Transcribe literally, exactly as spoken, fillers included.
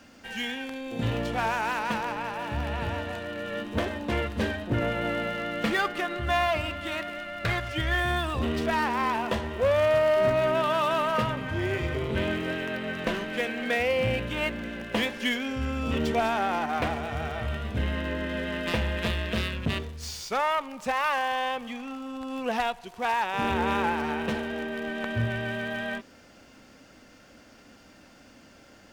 You try. You can make it if you try. Oh, yeah. You can make it if you try. Sometime you'll have to cry.